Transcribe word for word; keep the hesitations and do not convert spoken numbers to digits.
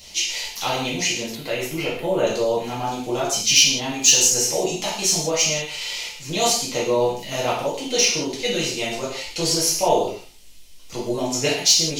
ale nie musi, więc tutaj jest duże pole do, na manipulacji ciśnieniami przez zespoły i takie są właśnie wnioski tego raportu, dość krótkie, dość zwięzłe, to zespoły, próbując grać tymi